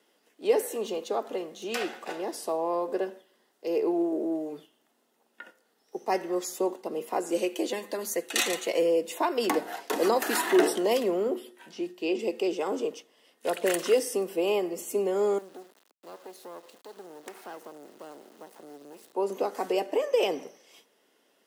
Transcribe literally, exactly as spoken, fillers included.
E assim, gente, eu aprendi com a minha sogra, é, o, o pai do meu sogro também fazia requeijão. Então, isso aqui, gente, é de família. Eu não fiz curso nenhum de queijo, requeijão, gente. Eu aprendi assim, vendo, ensinando. Uma pessoa que todo mundo faz da, da, da família do meu esposo, então eu acabei aprendendo.